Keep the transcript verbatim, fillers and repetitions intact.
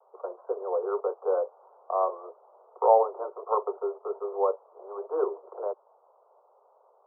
thing simulator, but uh, um, for all intents and purposes, this is what you would do. Connect